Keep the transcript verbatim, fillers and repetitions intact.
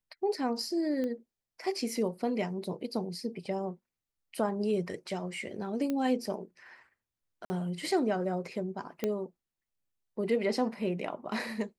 通常是它其实有分两种，一种是比较专业的教学，然后另外一种，呃，就像聊聊天吧，就我觉得比较像陪聊吧。